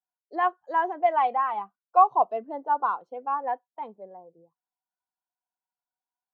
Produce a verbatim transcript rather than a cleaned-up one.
แล้วแล้วฉันเป็นไรได้อ่ะก็ขอเป็นเพื่อนเจ้าบ่าวใช่ป่ะแล้วแต่งเป็นอะไรดี